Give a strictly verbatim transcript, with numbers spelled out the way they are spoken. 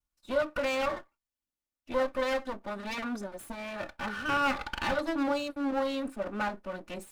Yo creo, yo creo que podríamos hacer, ajá, algo muy, muy informal, porque